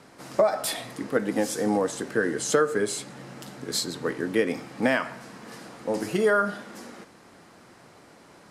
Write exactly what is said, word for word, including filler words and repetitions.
But if you put it against a more superior surface, this is what you're getting. Now, over here,